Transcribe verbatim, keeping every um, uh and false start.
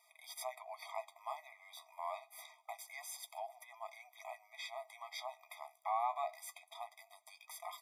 Ich zeige euch halt meine Lösung mal. Als erstes brauchen wir mal irgendwie einen Mischer, den man schalten kann. Aber es gibt halt in der D X acht